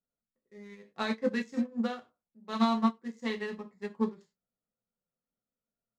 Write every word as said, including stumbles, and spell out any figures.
Eee, arkadaşımın da bana anlattığı şeylere bakacak olursak